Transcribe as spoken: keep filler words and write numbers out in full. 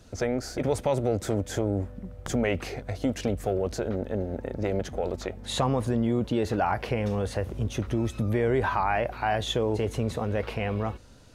things, it was possible to, to, to make a huge leap forward in, in the image quality. Some of the new D S L R cameras have introduced very high I S O settings on their camera.